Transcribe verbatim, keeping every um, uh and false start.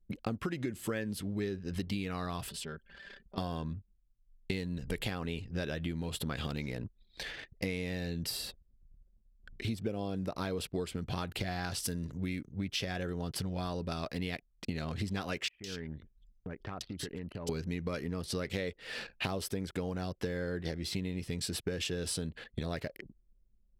I'm pretty good friends with the D N R officer um, in the county that I do most of my hunting in. And he's been on the Iowa Sportsman podcast, and we, we chat every once in a while about any, you know, he's not like sharing like top secret intel with me, but, you know, it's like, hey, how's things going out there? Have you seen anything suspicious? And, you know, like I,